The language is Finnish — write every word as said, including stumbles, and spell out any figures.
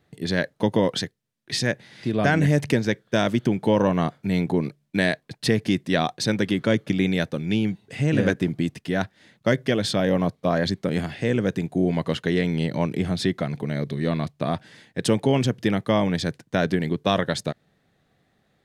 Ja se koko se, se tämän hetken se tää vitun korona, niin kun ne checkit ja sen takia kaikki linjat on niin helvetin pitkiä. Kaikkialle saa jonottaa ja sitten on ihan helvetin kuuma, koska jengi on ihan sikan, kun ne joutuu jonottaa. Et se on konseptina kaunis, että täytyy niinku tarkastaa.